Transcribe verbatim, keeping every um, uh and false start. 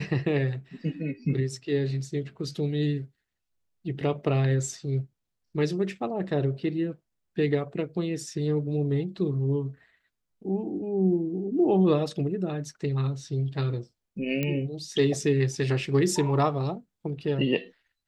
Por isso que a gente sempre costuma ir, ir pra praia, assim. Mas eu vou te falar, cara, eu queria pegar para conhecer em algum momento o, o, o morro lá, as comunidades que tem lá, assim, cara. Hum, Não sei se você já chegou aí, você morava lá? Como que é?